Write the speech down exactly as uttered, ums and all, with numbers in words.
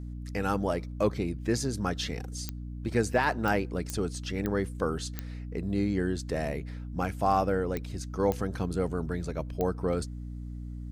And I'm like, okay, this is my chance. Because that night, like, so it's January first and New Year's Day, my father, like his girlfriend comes over and brings like a pork roast.